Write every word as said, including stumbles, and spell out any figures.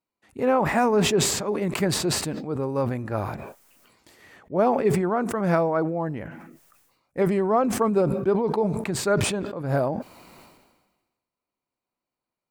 You know, hell is just so inconsistent with a loving God. Well, if you run from hell, I warn you. If you run from the biblical conception of hell,